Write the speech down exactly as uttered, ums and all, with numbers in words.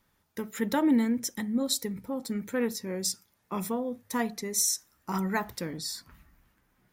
The predominant and most important predators of all "Titis" are raptors.